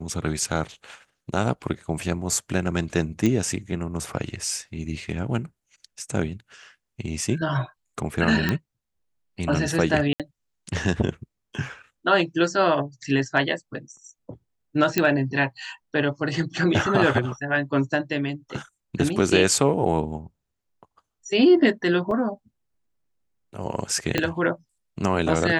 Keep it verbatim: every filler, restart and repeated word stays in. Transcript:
vamos a revisar nada porque confiamos plenamente en ti, así que no nos falles. Y dije, ah, bueno, está bien. Y sí, No, confiaron en mí y o no sea, les eso está fallé. bien. No, incluso si les fallas, pues no se iban a entrar. Pero, por ejemplo, a mí se me lo revisaban constantemente. A mí Después de sí, eso, o sí, te, te lo juro, no, es que te lo juro. no, y la O verdad, sea,